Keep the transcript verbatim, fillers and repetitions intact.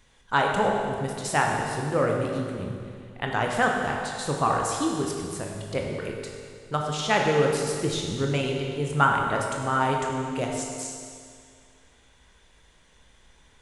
I talked with Mister Samuelson during the evening, and I felt that, so far as he was concerned at any rate, not a shadow of suspicion remained in his mind as to my two guests.